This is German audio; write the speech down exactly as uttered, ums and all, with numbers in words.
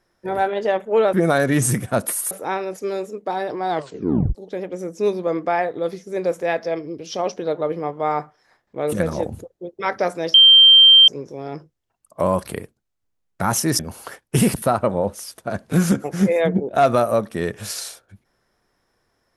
Ja, da bin ich ja froh, dass Ich bin ein riesiger. das Arne zumindest ein Ball meiner Frucht. Ich habe das jetzt nur so beim beiläufig gesehen, dass der halt der Schauspieler, glaube ich, mal war. Weil das hätte ich Genau. jetzt, ich mag das nicht. Und so, ja. Okay. Das ist. Ich fahre raus. Okay, ja gut. Aber okay.